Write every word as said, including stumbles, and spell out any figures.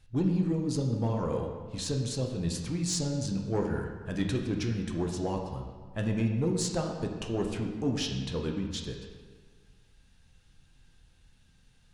When he rose on the morrow, he set himself and his three sons in order, and they took their journey towards Lochlan, and they made no stop but tore through ocean till they reached it.